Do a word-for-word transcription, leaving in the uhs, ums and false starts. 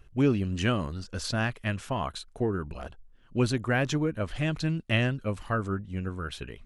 William Jones, a Sack and Fox quarterblood, was a graduate of Hampton and of Harvard University.